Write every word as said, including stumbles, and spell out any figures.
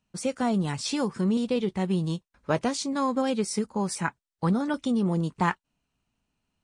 世界に足を踏み入れるたびに、私の覚える崇高さ、おののきにも似た。